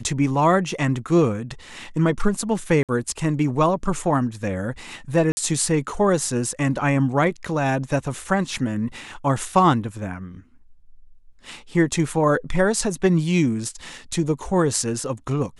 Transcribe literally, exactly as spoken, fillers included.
to be large and good, and my principal favorites can be well performed there, that is to say choruses, and I am right glad that the Frenchmen are fond of them. Heretofore Paris has been used to the choruses of Gluck.